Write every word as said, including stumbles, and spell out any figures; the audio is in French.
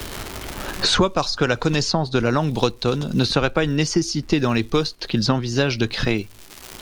soit parce que la connaissance de la langue bretonne ne serait pas une nécessité dans les postes qu'ils envisagent de créer.